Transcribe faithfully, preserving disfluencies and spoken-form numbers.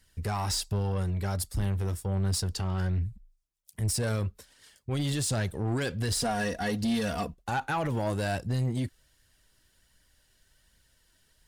gospel and God's plan for the fullness of time. And so when you just like rip this idea up out of all that, then you